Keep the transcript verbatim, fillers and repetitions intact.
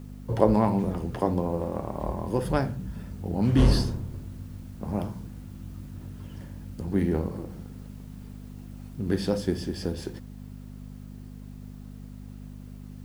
On reprendra, on va reprendre un refrain, ou un bis. Voilà. Donc oui, euh, mais ça c'est...